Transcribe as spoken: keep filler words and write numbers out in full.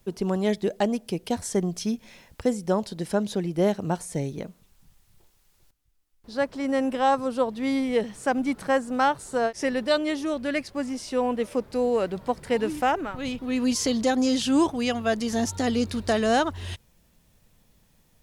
Le témoignage de Annick Carcenti, présidente de Femmes Solidaires Marseille. Jacqueline Engrave, aujourd'hui, samedi treize mars, c'est le dernier jour de l'exposition des photos de portraits de femmes. Oui, oui, oui, c'est le dernier jour. Oui, on va désinstaller tout à l'heure.